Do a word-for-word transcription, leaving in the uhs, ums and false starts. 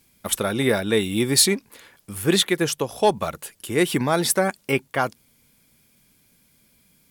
Αυστραλία, λέει η είδηση, βρίσκεται στο Χόμπαρτ και έχει μάλιστα εκατό